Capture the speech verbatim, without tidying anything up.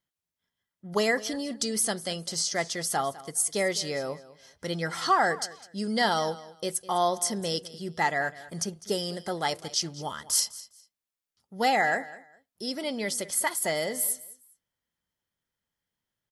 Where can you do something to stretch yourself that scares you, but in your heart, you know it's all to make you better and to gain the life that you want? Where, even in your successes,